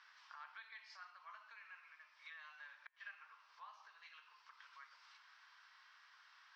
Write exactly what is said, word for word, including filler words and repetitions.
Advocate சார்ந்த வழக்கறிஞர்களின் அந்த கட்டிடங்களும் வாஸ்து விதிகளுக்கு உட்பட்டிருக்க வேண்டும்.